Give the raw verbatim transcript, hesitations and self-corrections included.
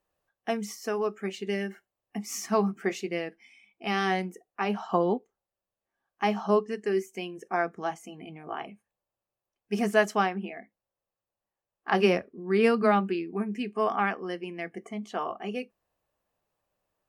I'm so appreciative. I'm so appreciative. And I hope, I hope that those things are a blessing in your life, because that's why I'm here. I get real grumpy when people aren't living their potential. I get